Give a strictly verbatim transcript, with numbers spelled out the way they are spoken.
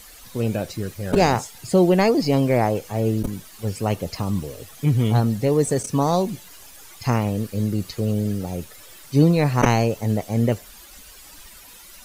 explain that to your parents? Yeah. So when I was younger, I, I was like a tomboy. Mm-hmm. Um, there was a small time in between like junior high and the end of